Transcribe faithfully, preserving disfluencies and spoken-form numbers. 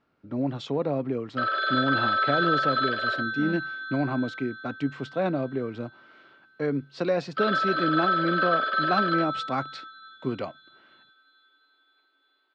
Nogen har sorte oplevelser, nogen har kærlighedsoplevelser som dine, mm. nogen har måske bare dybt frustrerende oplevelser. Øhm, så lad os i stedet sige, at det er en langt mindre, langt mere abstrakt guddom.